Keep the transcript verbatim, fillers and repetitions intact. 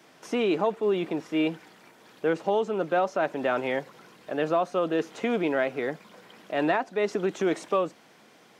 See, hopefully you can see, there's holes in the bell siphon down here, and there's also this tubing right here, and that's basically to expose